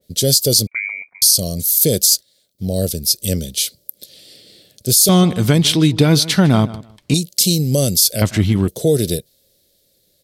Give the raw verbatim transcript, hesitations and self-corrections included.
It just doesn't song fits Marvin's image. The song eventually does turn up eighteen months after he recorded it.